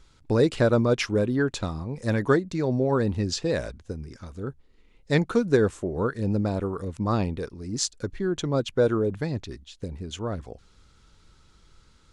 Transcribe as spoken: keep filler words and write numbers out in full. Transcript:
Blake had a much readier tongue and a great deal more in his head than the other, and could therefore, in the matter of mind at least, appear to much better advantage than his rival.